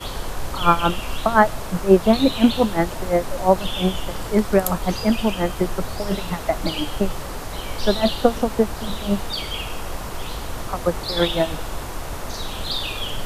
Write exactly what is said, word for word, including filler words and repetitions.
Um, but they then implemented all the things that Israel had implemented before they had that many cases. So that's social distancing, public areas,